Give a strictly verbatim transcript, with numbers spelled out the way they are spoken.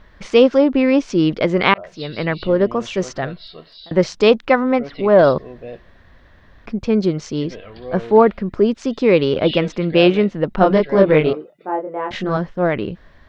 safely be received as an axiom in our political system that the state government's will contingencies afford complete security against invasions of the public liberty by the national authority.